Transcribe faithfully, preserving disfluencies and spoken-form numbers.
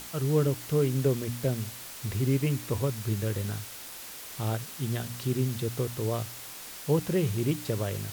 ᱨᱩᱣᱟᱹᱲ ᱚᱠᱛᱚ ᱤᱧ ᱫᱚ ᱢᱤᱫᱴᱟᱝ ᱫᱷᱤᱨᱤ ᱨᱤᱧ ᱛᱚᱦᱚᱫ ᱵᱷᱤᱸᱫᱟᱹᱲᱮᱱᱟ ᱟᱨ ᱤᱧᱟᱹᱜ ᱠᱤᱨᱤᱧ ᱡᱚᱛᱚ ᱛᱚᱣᱟ ᱚᱛᱨᱮ ᱦᱤᱨᱤᱡ ᱪᱟᱵᱟᱭᱮᱱᱟ ᱾